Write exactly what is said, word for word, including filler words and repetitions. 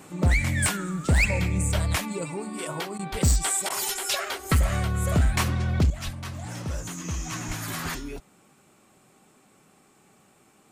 من تو این گما میزنم یهو یهویی بشی سر